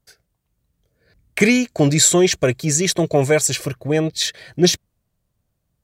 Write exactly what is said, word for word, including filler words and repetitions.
Crie condições para que existam conversas frequentes nas